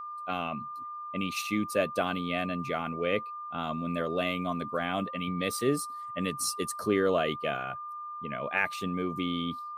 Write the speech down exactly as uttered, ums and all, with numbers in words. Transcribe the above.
um, and he shoots at Donnie Yen and John Wick um, when they're laying on the ground, and he misses, and it's it's clear like uh, you know action movie